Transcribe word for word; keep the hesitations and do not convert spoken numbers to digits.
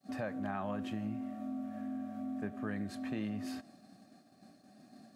technology that brings peace.